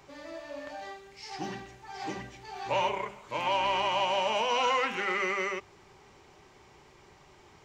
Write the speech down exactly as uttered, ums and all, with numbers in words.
Чуть, чуть порхает.